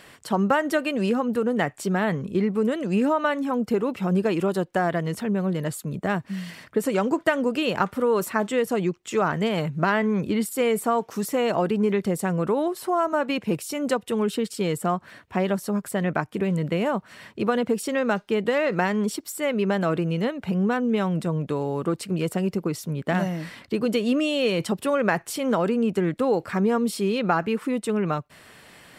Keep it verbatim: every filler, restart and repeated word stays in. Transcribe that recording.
전반적인 위험도는 낮지만 일부는 위험한 형태로 변이가 이루어졌다라는 설명을 내놨습니다. 음. 그래서 영국 당국이 앞으로 사 주에서 육 주 안에 만 일 세에서 구 세 어린이를 대상으로 소아마비 백신 접종을 실시해서 바이러스 확산을 막기로 했는데요. 이번에 백신을 맞게 될 만 십 세 미만 어린이는 백만 명 정도로 지금 예상이 되고 있습니다. 네. 그리고 이제 이미 접종을 마친 어린이들도 감염 시 마비 후유증을 막